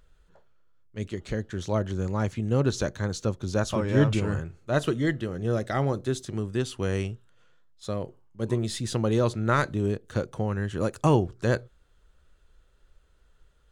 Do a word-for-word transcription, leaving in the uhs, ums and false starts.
make your characters larger than life. You notice that kind of stuff because that's what oh, yeah, you're I'm doing. Sure. That's what you're doing. You're like, I want this to move this way. So, but then you see somebody else not do it, cut corners. You're like, oh, that